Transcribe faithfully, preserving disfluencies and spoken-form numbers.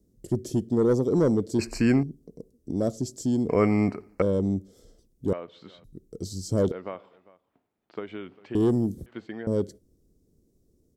Kritiken oder was auch immer mit sich ziehen, nach sich ziehen und ähm, ja, es ist, es ist halt einfach solche Themen, Themen halt